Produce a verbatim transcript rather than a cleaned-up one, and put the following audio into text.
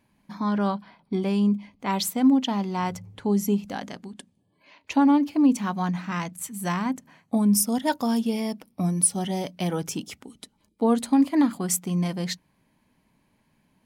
ها را لین در سه مجلد توضیح داده بود. چنان که میتوان حدس زد، عنصر غایب عنصر اروتیک بود. بورتون که نخستین نوشت